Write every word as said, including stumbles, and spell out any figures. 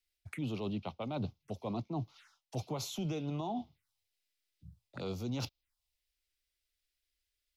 accuse aujourd'hui Pierre Palmade. Pourquoi maintenant ? Pourquoi soudainement euh, venir